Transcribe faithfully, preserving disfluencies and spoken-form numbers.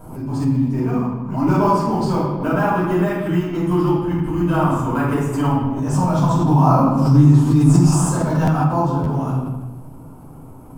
Cette possibilité-là, on a bâti pour ça. Le maire de Québec, lui, est toujours plus prudent sur la question. Et laissons la chance au coureur. Je lui ai dit que si ça cognait à ma porte, je le coureur.